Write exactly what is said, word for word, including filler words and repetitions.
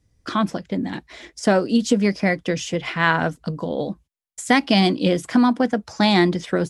conflict in that. So each of your characters should have a goal. Second is come up with a plan to throw